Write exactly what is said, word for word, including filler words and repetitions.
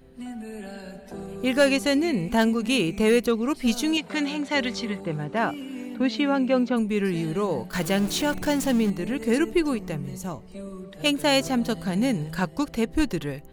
일각에서는 당국이 대외적으로 비중이 큰 행사를 치를 때마다 도시 환경 정비를 이유로 가장 취약한 서민들을 괴롭히고 있다면서 행사에 참석하는 각국 대표들을